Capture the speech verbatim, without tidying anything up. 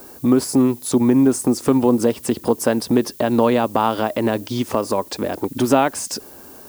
müssen zu mindestens fünfundsechzig Prozent mit erneuerbarer Energie versorgt werden. Du sagst,